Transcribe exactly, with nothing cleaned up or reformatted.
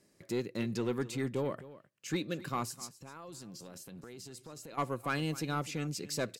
and delivered to your door. Treatment costs thousands less than braces, plus they offer financing options, accept